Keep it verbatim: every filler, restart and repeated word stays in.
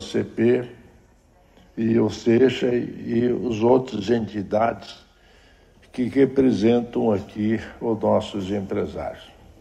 C P, e, ou seja, e, e os outras entidades que representam aqui os nossos empresários.